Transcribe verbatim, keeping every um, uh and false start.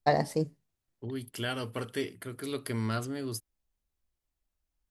así. Uy, claro, aparte, creo que es lo que más me gusta